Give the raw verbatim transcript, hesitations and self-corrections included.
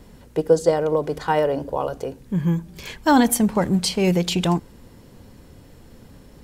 because they are a little bit higher in quality. Mm-hmm. Well, and it's important too that you don't